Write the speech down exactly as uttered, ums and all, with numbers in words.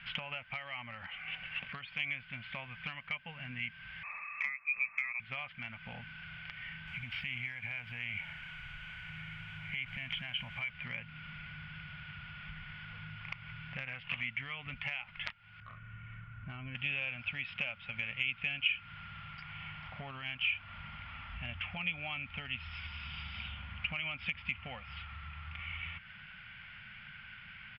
Install that pyrometer. First thing is to install the thermocouple and the exhaust manifold. You can see here it has a eighth inch national pipe thread. That has to be drilled and tapped. Now I'm going to do that in three steps. I've got an eighth inch, quarter inch, and a twenty-one sixty-fourths.